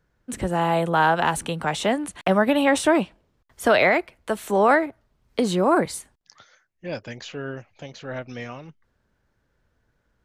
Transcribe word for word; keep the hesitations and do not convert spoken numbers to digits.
because I love asking questions, and we're going to hear a story. So Eric, the floor is yours. Yeah, thanks for thanks for having me on.